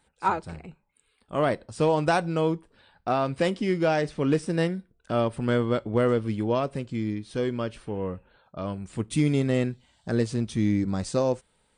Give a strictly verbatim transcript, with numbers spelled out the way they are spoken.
sometime. Okay. All right. So on that note, um, thank you guys for listening uh, from wherever, wherever you are. Thank you so much for um, for tuning in and listening to myself,